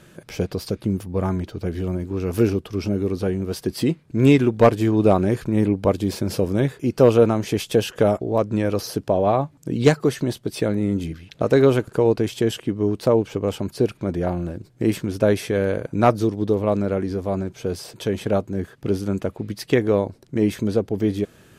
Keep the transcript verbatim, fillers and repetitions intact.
przed ostatnimi wyborami tutaj w Zielonej Górze wyrzut różnego rodzaju inwestycji, mniej lub bardziej udanych, mniej lub bardziej sensownych i to, że nam się ścieżka ładnie rozsypała, jakoś mnie specjalnie nie dziwi. Dlatego, że koło tej ścieżki był cały, przepraszam, cyrk medialny. Mieliśmy, zdaje się, nadzór budowlany realizowany przez część radnych prezydenta Kubickiego. Mieliśmy zapowiedzi